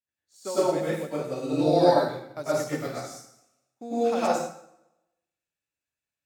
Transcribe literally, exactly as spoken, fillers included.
so with what the Lord has given us, who has